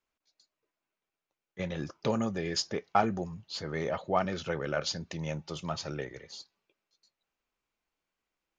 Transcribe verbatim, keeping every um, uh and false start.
En el tono de este álbum se ve a Juanes revelar sentimientos más alegres.